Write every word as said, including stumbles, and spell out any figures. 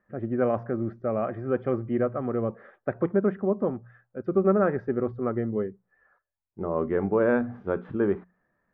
a že ti ta láska zůstala a že jsi začal sbírat a modovat. Tak pojďme trošku o tom. Co to znamená, že jsi vyrostl na Gameboyi? No, Gameboye začaly